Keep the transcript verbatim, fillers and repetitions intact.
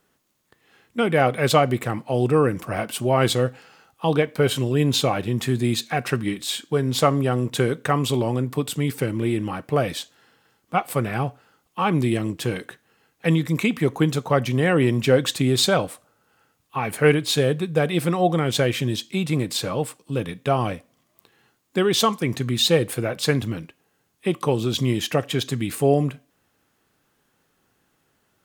No doubt, as I become older and perhaps wiser, I'll get personal insight into these attributes when some young Turk comes along and puts me firmly in my place. But for now, I'm the young Turk, and you can keep your quintoquagenarian jokes to yourself. I've heard it said that if an organisation is eating itself, let it die. There is something to be said for that sentiment. It causes new structures to be formed,